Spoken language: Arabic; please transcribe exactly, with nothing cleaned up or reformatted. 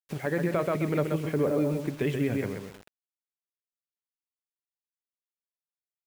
الحاجات دي تعرف تجيب منها فلوس حلوه قوي وممكن تعيش بيها كمان.